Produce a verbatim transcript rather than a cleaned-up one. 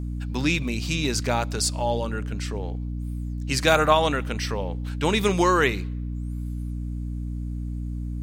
Believe me, he has got this all under control. He's got it all under control. Don't even worry.